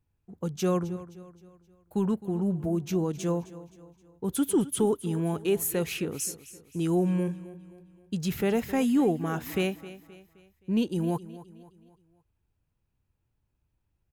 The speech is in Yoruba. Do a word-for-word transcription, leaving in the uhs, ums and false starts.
Ọjọ́rú, kùrukùru bojú ọjọ́, òtútù tó ìwọ̀n eight Celsius ni ó mú. Ìjì fẹ́rẹ́fẹ́ yóò máa fẹ́ ní ìwọ̀n